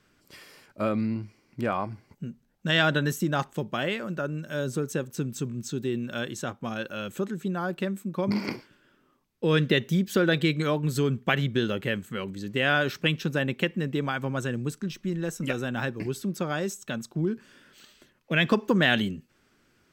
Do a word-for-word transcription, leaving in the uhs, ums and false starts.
Ähm, ja. Naja, dann ist die Nacht vorbei und dann äh, soll es ja zum, zum, zu den, äh, ich sag mal, äh, Viertelfinalkämpfen kommen. Und der Dieb soll dann gegen irgend so einen Bodybuilder kämpfen irgendwie so. Der sprengt schon seine Ketten, indem er einfach mal seine Muskeln spielen lässt und ja. da seine halbe Rüstung zerreißt. Ganz cool. Und dann kommt der Merlin.